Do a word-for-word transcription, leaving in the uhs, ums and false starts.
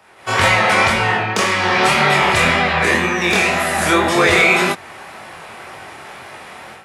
Beneath the waves.